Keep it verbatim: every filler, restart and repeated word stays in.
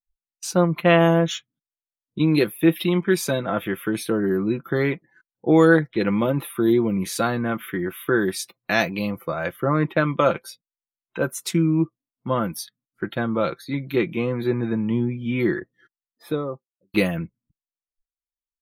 some cash. You can get fifteen percent off your first order of Loot Crate, or get a month free when you sign up for your first at Gamefly for only ten bucks. That's two months for ten bucks. You can get games into the new year. So, again,